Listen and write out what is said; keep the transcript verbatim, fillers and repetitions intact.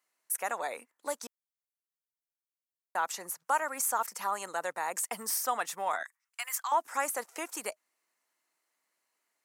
getaway. Like options, buttery soft Italian leather bags, and so much more. And it's all priced at fifty to